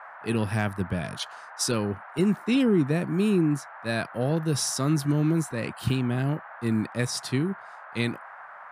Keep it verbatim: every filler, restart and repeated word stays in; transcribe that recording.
it'll have the badge. So in theory, that means that all the Suns moments that came out in S two and